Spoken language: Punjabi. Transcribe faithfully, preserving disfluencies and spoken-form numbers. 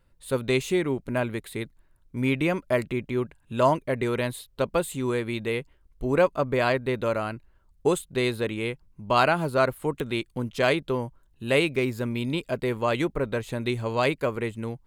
ਸਵਦੇਸ਼ੀ ਰੂਪ ਨਾਲ ਵਿਕਸਿਤ ਮੀਡੀਅਮ ਐਲਟੀਟਿਊਟ ਲਾਂਗ ਐਂਡਯੂਰੈਂਸ ਤਪਸ ਯੂਏਵੀ ਦੇ ਪੂਰਵ ਅਭਿਆਯ ਦੇ ਦੌਰਾਨ ਉਸ ਦੇ ਜ਼ਰੀਏ ਬਾਰਾਂ ਹਜ਼ਾਰ ਫੁੱਟ ਦੀ ਉਚਾਈ ਤੋਂ ਲਈ ਗਈ ਜ਼ਮੀਨੀ ਅਤੇ ਵਾਯੂ ਪ੍ਰਦਰਸ਼ਨ ਦੀ ਹਵਾਈ ਕਵਰੇਜ ਨੂੰ